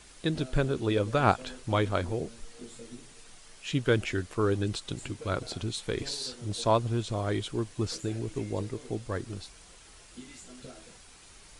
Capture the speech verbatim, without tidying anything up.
Independently of that, might I hope?" She ventured for an instant to glance at his face, and saw that his eyes were glistening with a wonderful brightness.